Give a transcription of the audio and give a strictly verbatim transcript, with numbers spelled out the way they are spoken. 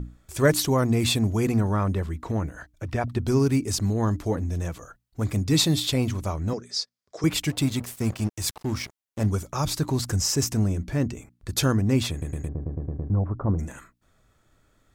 Threats to our nation waiting around every corner. Adaptability is more important than ever. When conditions change without notice, quick strategic thinking is crucial. And with obstacles consistently impending, determination in overcoming them.